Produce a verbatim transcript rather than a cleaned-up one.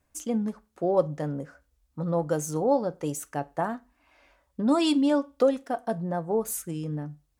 многочисленных подданных, много золота и скота, но имел только одного сына,